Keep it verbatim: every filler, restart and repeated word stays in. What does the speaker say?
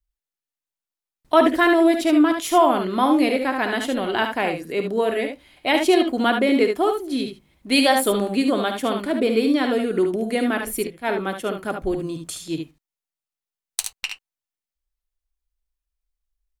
Od kano weche machon maong'ere kaka National Archives e buore e achiel kuma bende thoth ji dhiga somo gigo machon ka bende inyalo yudo buge mar sirkal machon kapod nitie.